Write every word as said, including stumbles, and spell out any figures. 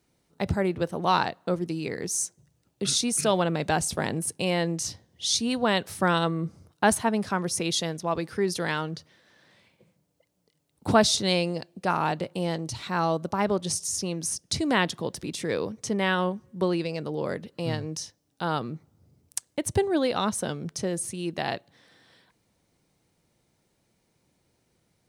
I partied with a lot over the years. She's still one of my best friends. And she went from us having conversations while we cruised around, questioning God and how the Bible just seems too magical to be true, to now believing in the Lord. And um, it's been really awesome to see that